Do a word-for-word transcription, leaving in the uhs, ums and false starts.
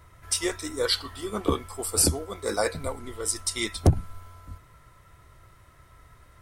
Hospitierte er Studierende und Professoren der Leidener Universität.